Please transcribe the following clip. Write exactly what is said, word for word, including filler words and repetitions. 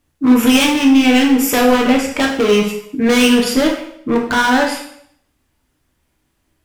Meẓyan imiren nessawal-as Kafis, Nna Yusef neqqar-as